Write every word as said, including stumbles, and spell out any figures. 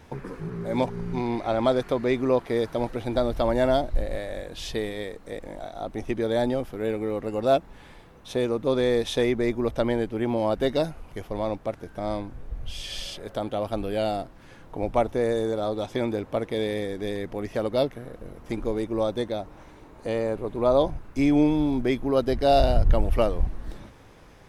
Hemos, además de estos vehículos que estamos presentando esta mañana, eh, se, eh, a principios de año, en febrero creo recordar, se dotó de seis vehículos también de turismo Ateca, que formaron parte, están, están trabajando ya como parte de la dotación del parque de, de policía local, que cinco vehículos Ateca eh, rotulados y un vehículo Ateca camuflado.